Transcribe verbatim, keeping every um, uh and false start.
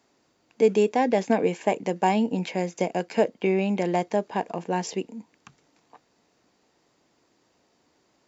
the data does not reflect the buying interest that occurred during the latter part of last week